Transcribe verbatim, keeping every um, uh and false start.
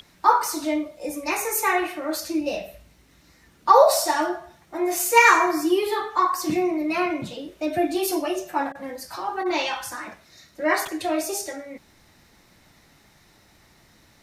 Oxygen is necessary for us to live. Also, when the cells use up oxygen and energy, they produce a waste product known as carbon dioxide. The respiratory system